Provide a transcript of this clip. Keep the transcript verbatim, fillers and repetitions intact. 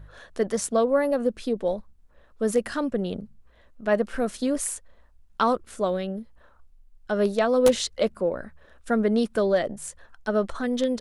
that this lowering of the pupil was accompanied by the profuse outflowing of a yellowish ichor from beneath the lids of a pungent